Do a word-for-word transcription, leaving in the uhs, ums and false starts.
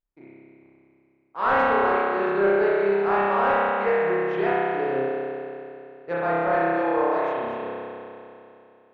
I believe is they're thinking I might get rejected if I try to